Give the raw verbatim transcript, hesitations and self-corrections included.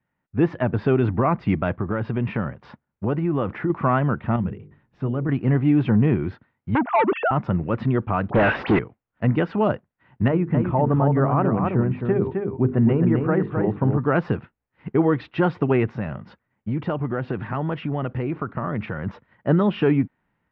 This episode is brought to you by Progressive Insurance. Whether you love true crime or comedy, celebrity interviews or news, you call the shots on what's in your podcast queue. And guess what? Now you can now call you can them call on your auto, auto insurance, insurance too, too with the with Name, the Your, name price your Price tool from Progressive. It works just the way it sounds. You tell Progressive how much you want to pay for car insurance, and they'll show you